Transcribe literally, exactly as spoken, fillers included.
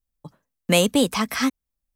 没被他看。